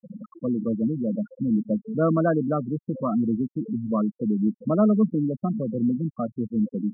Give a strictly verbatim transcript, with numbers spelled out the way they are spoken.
ولګوجنې یادښتونه لیکل. د ملالۍ بلاک وروسته په انګریزي کې احوال شوی دی. ملاله اوس د انګلستان په برمنګټن ښار کې ژوند کوي.